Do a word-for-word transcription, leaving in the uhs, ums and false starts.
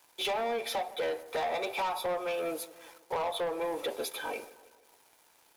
It is generally accepted that any castle remains were also removed at this time.